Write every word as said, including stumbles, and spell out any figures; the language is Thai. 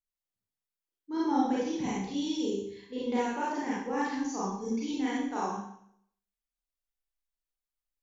เมื่อมองไปที่แผนที่ลินดาก็ตระหนักว่าทั้งสองพื้นที่นั้นต่อ